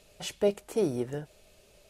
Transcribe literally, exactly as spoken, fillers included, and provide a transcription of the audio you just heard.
perspektiv